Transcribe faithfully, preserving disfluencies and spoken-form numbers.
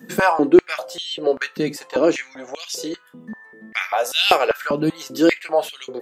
faire en deux parties, m'embêter, et cetera. J'ai voulu voir si, par hasard, la fleur de lys directement sur le bouquin